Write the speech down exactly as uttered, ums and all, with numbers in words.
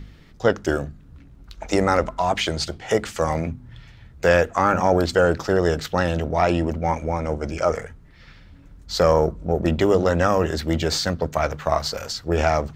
click-through, the amount of options to pick from that aren't always very clearly explained why you would want one over the other. So what we do at Linode is we just simplify the process. We have